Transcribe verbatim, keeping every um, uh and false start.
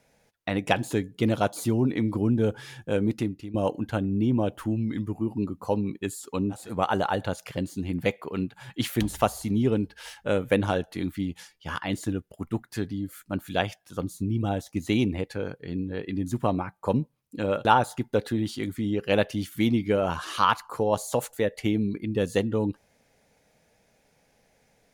eine ganze Generation im Grunde äh, mit dem Thema Unternehmertum in Berührung gekommen ist und das über alle Altersgrenzen hinweg. Und ich finde es faszinierend, äh, wenn halt irgendwie ja einzelne Produkte, die man vielleicht sonst niemals gesehen hätte, in, in den Supermarkt kommen. Äh, klar, es gibt natürlich irgendwie relativ wenige Hardcore-Software-Themen in der Sendung.